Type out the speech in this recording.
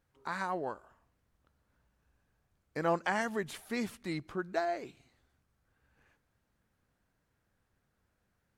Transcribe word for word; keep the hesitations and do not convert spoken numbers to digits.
hour. And on average, fifty per day.